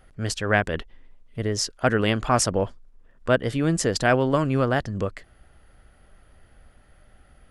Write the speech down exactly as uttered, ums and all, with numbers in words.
Mister Rabbit, it is utterly impossible, but if you insist I will loan you a Latin book."